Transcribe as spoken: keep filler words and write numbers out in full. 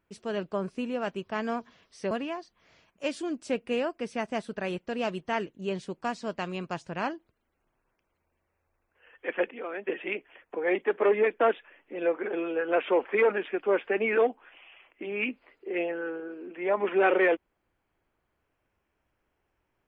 obispo del Concilio Vaticano segundo. ¿Es un chequeo que se hace a su trayectoria vital y, en su caso, también pastoral? Efectivamente, sí, porque ahí te proyectas en, lo que, en las opciones que tú has tenido y, en, digamos, la realidad